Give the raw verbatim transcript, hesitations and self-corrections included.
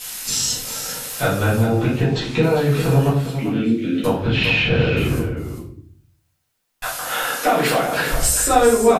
And then we'll begin to go for the monthly of the show. That'll be fine. So, uh,